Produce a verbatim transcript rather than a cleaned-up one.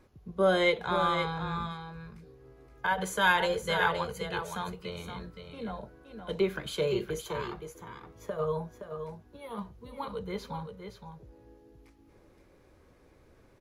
But um, um I decided, I decided that I wanted to, get, I something, to get something, you know, you know, a different shade, different this, shade time. this time. So, so yeah, we yeah, went with this one. With this one.